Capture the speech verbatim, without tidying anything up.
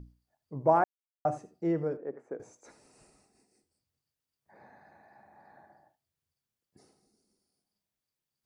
Why does evil exist?